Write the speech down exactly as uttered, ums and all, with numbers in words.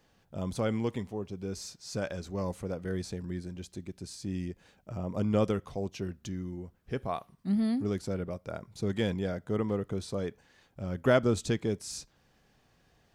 Um, so I'm looking forward to this set as well for that very same reason, just to get to see um, another culture do hip hop. Mm-hmm. Really excited about that. So again, yeah, go to Motorco's site, uh, grab those tickets.